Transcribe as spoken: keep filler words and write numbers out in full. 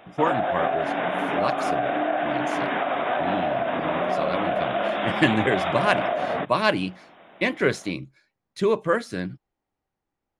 Important part was flexible mindset. Mm, I saw that one coming. And there's body. Body, interesting. To a person,